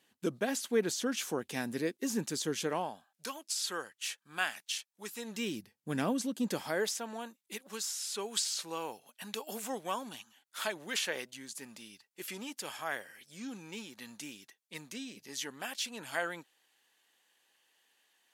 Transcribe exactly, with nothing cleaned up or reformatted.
The best way to search for a candidate isn't to search at all. Don't search, match with Indeed. When I was looking to hire someone, it was so slow and overwhelming. I wish I had used Indeed. If you need to hire, you need Indeed. Indeed is your matching and hiring